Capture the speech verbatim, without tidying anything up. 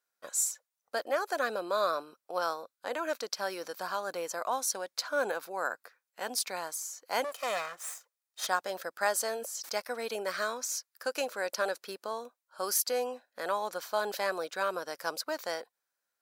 Yes. But now that I'm a mom, well, I don't have to tell you that the holidays are also a ton of work and stress and chaos. Shopping for presents, decorating the house, cooking for a ton of people, hosting, and all the fun family drama that comes with it.